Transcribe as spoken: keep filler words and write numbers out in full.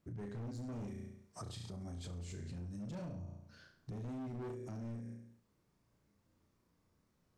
mekanizmayı açıklamaya çalışıyor kendince ama dediğim gibi hani